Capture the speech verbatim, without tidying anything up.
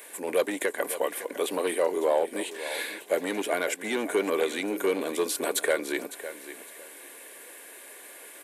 Und da bin ich gar kein Freund von. Das mache ich auch überhaupt nicht. Bei mir muss einer spielen können oder singen können, ansonsten hat es keinen Sinn.